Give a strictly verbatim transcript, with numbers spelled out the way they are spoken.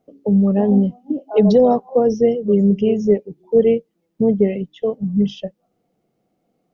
umuramye. ibyo wakoze bimbwize ukuri ntugire icyo umpisha.